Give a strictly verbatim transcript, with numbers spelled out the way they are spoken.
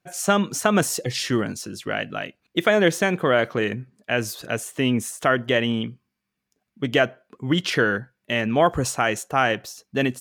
some some assurances, right? Like, if I understand correctly, as as things start getting, we get richer and more precise types, then it's